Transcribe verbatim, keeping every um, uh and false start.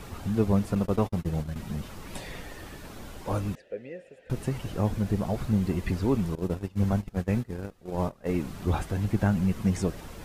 Können wir uns dann aber doch in dem Moment nicht. Und bei mir ist es tatsächlich auch mit dem Aufnehmen der Episoden so, dass ich mir manchmal denke, boah, ey, du hast deine Gedanken jetzt nicht so